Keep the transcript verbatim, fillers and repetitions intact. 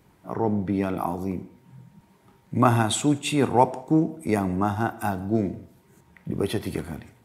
Rabbiyal azim. Maha suci Rabbku yang maha agung. Dibaca tiga kali.